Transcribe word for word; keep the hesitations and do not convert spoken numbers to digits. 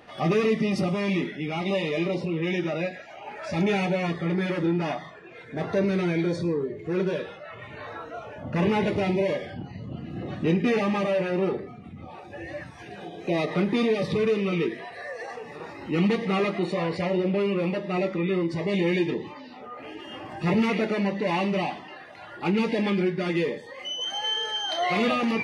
ಅದೇ ರೀತಿ ಸಭೆಯಲ್ಲಿ ಈಗಾಗಲೇ ಎಲ್ಲರ ಹೆಸರು ಹೇಳಿದ್ದಾರೆ. ಸಮಯ ಅಭಾವ ಕಡಿಮೆ ಇರೋದ್ರಿಂದ ಮತ್ತೊಮ್ಮೆ ನಾನು ಎಲ್ಲರ ಹೆಸರು ಹೇಳಿದೆ. ಕರ್ನಾಟಕ ಅಂದ್ರೆ ಎನ್ ಟಿ ರಾಮಾರಾವ್ ಕಂಠೀರವ ಸ್ಟೇಡಿಯಂನಲ್ಲಿ ಎಂಬತ್ನಾಲ್ಕು ಸಾವಿರದ ಒಂಬೈನೂರ ಎಂಬತ್ನಾಲ್ಕರಲ್ಲಿ ಒಂದು ಸಭೆಯಲ್ಲಿ ಹೇಳಿದ್ರು, ಕರ್ನಾಟಕ ಮತ್ತು ಆಂಧ್ರ ಅಣ್ಣ ತಮ್ಮಂದಿರಿದ್ದಾಗೆ, ಕನ್ನಡ